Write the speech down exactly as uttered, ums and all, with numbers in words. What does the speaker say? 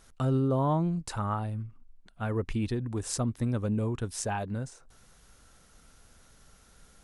"A long time," I repeated with something of a note of sadness.